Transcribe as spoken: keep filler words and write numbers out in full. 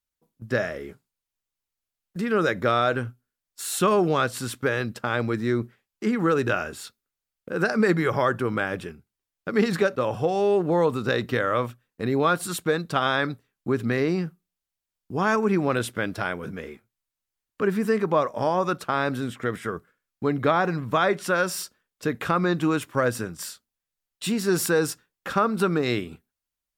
day. Do you know that God so wants to spend time with you? He really does. That may be hard to imagine. I mean, he's got the whole world to take care of, and he wants to spend time with me. Why would he want to spend time with me? But if you think about all the times in Scripture when God invites us to come into his presence, Jesus says, come to me.